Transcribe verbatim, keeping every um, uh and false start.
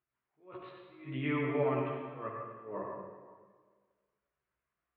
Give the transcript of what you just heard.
What did you want her for?